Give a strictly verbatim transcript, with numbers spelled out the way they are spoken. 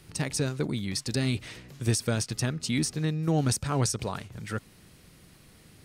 detector that we use today. This first attempt used an enormous power supply and